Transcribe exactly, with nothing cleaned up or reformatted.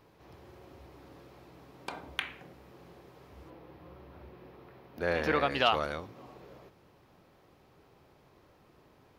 네, 들어갑니다. 좋아요.